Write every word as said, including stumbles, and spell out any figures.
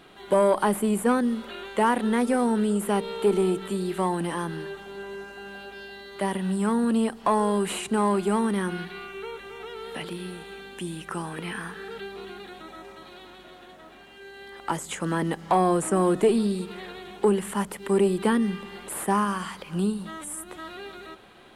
با عزیزان در نیامیزد دل دیوانه ام، در میان آشنایانم ولی بیگانه ام. از چو من آزاده ای الفت بریدن سهل نیست،